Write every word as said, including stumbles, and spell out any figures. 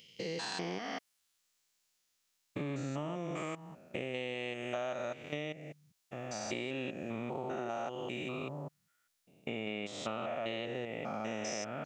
Israel